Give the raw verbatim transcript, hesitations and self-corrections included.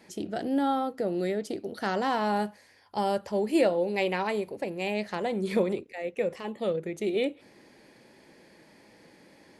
Chị vẫn, ơ, kiểu, người yêu chị cũng khá là, ờ, thấu hiểu, ngày nào anh ấy cũng phải nghe khá là nhiều những cái, kiểu, than thở từ chị ấy.